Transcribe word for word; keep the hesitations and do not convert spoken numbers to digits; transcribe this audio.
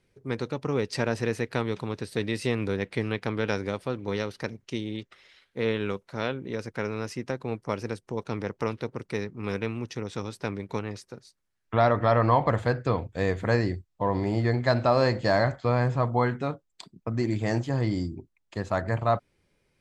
Me toca aprovechar a hacer ese cambio, como te estoy diciendo, ya que no he cambiado las gafas, voy a buscar aquí el local y a sacar una cita como para ver si las puedo cambiar pronto porque me duelen mucho los ojos también con estas. Claro, claro, no, perfecto. Eh, Freddy, por mí yo encantado de que hagas todas esas vueltas, esas diligencias y que saques rápido.